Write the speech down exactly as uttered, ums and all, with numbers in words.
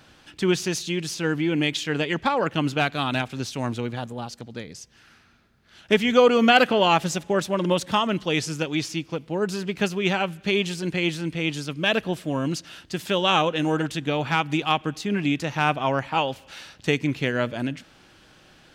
to assist you, to serve you, and make sure that your power comes back on after the storms that we've had the last couple days. If you go to a medical office, of course, one of the most common places that we see clipboards is because we have pages and pages and pages of medical forms to fill out in order to go have the opportunity to have our health taken care of and addressed.